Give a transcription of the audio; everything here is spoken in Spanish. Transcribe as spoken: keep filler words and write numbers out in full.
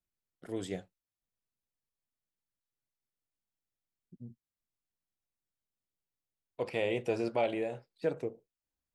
Rusia. Ok, entonces es válida, ¿cierto?